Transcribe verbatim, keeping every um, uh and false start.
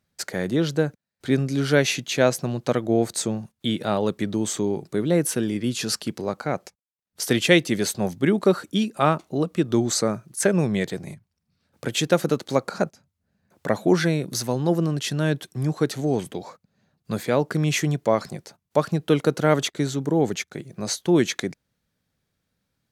одежда, принадлежащий частному торговцу, и о Лапидусу появляется лирический плакат. Встречайте весну в брюках и а Лапидуса, цены умеренные. Прочитав этот плакат, прохожие взволнованно начинают нюхать воздух, но фиалками еще не пахнет. Пахнет только травочкой и зубровочкой, настоечкой.